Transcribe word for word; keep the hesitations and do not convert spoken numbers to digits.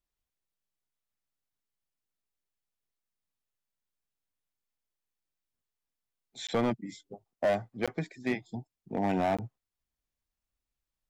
Sonambisco. É, já pesquisei aqui, dei uma olhada.